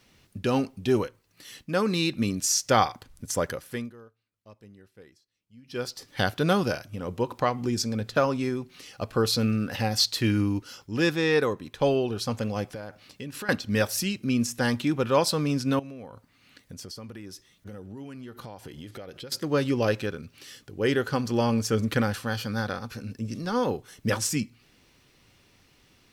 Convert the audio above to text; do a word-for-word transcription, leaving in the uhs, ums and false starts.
Don't do it. No need means stop. It's like a finger up in your face. You just have to know that. You know, a book probably isn't going to tell you. A person has to live it or be told or something like that. In French, merci means thank you, but it also means no more. And so somebody is going to ruin your coffee. You've got it just the way you like it. And the waiter comes along and says, can I freshen that up? And you, no, merci.